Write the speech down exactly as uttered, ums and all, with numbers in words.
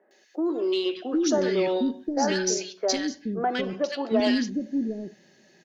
conill, costelló, salsitxes, menús de pollets.